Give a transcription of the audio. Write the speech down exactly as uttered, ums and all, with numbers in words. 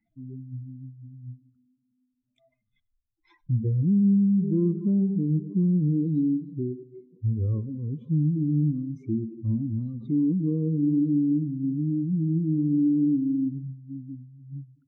दर्द बढ़ती तो रोशनी सी पहुँच गई।